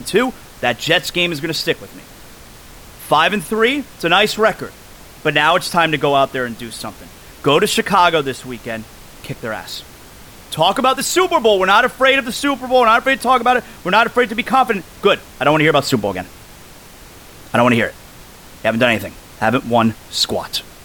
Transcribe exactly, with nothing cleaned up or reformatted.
two, that Jets game is going to stick with me. Five and three, it's a nice record. But now it's time to go out there and do something. Go to Chicago this weekend, kick their ass. Talk about the Super Bowl. We're not afraid of the Super Bowl. We're not afraid to talk about it. We're not afraid to be confident. Good. I don't want to hear about the Super Bowl again. I don't want to hear it. You haven't done anything. Haven't won squat.